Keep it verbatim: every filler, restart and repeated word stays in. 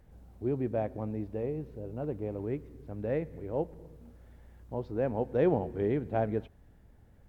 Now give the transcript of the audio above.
We'll be back one of these days at another Gala Week someday, we hope. Most of them hope they won't be by the time it gets